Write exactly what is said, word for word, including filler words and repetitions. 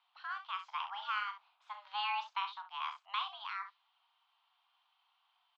podcast today. We have some very special guests. Maybe our